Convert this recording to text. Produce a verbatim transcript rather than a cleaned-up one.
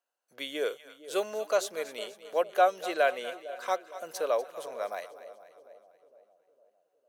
बेयो जम्मु काश्मीरनि बडगाम जिल्लानि खाग ओनसोलाव फसंजानाय।